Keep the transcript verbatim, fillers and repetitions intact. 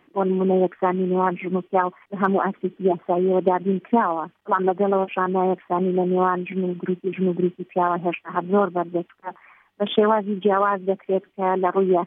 ئۆنمونەیەکسانی نێوان ژن و پیاو هەموو ئاسێکی یاساییەوە دابین کراوە بەڵام لەگەڵەوەشان یەکسانی لە نێوان ژن و گروپی ژن و گروپی پیاوە هێشتا هەر زۆر بەردەچکە بە شێوازی جیاواز دەکرێت کە لە ڕووی